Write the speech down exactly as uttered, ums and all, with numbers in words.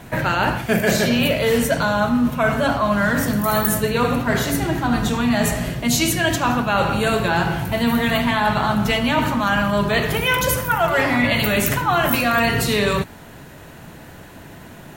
She is um, part of the owners and runs the yoga part. She's going to come and join us, and she's going to talk about yoga, and then we're going to have um, Danielle come on in a little bit. Danielle, just come on over here. Anyways, come on and be on it too.